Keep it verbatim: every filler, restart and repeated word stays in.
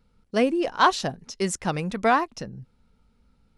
Lady Ushant is coming to Bragton.